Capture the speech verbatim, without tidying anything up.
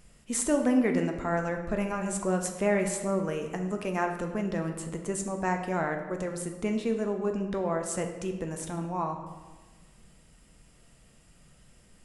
He still lingered in the parlor, putting on his gloves very slowly and looking out of the window into the dismal backyard where there was a dingy little wooden door set deep in the stone wall.